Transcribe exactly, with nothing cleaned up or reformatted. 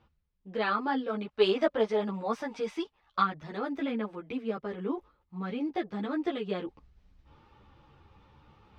గ్రామాల్లోని పేద ప్రజలను మోసం చేసి ఆ ధనవంతులైన వడ్డీ వ్యాపారులు మరింత ధనవంతులయ్యారు.